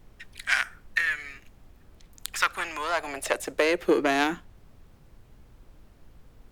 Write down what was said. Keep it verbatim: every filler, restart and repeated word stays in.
Ja, øhm, så kunne en måde at argumentere tilbage på være,